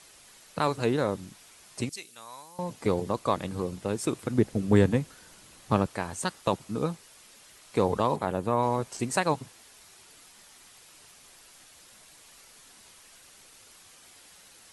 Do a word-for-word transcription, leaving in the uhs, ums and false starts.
Tao thấy là chính trị nó kiểu nó còn ảnh hưởng tới sự phân biệt vùng miền ấy, hoặc là cả sắc tộc nữa. Kiểu đó có phải là do chính sách không?